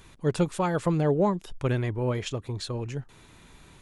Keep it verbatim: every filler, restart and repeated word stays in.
or took fire from their warmth, put in a boyish-looking soldier.